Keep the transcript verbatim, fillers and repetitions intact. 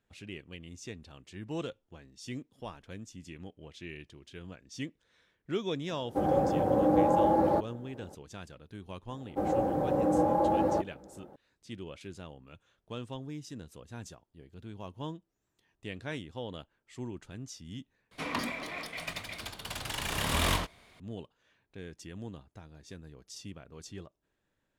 十点为您现场直播的晚星话传奇节目，我是主持人晚星。如果您要复听节目呢，可以在我们官微的左下角的对话框里输入关键词传奇两字，记住啊，是在我们官方微信的左下角有一个对话框，点开以后呢，输入传奇幕了。这节目呢大概现在有七百多期了。